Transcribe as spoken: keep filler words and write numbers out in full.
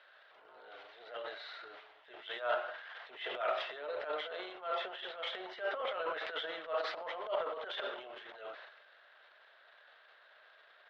związanych z tym, że ja tym się martwię, ale także i martwią się zwłaszcza inicjatorzy, ale myślę, że i władze samorządowe, bo też jakby nie udźwignęły